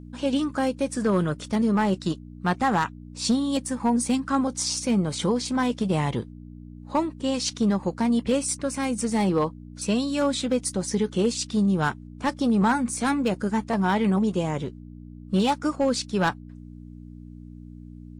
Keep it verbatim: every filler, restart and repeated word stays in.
辺臨海鉄道の北沼駅、または信越本線貨物支線の小島駅である。本形式の他にペーストサイズ材を専用種別とする形式には多岐に満さんびゃく型があるのみである。二役方式は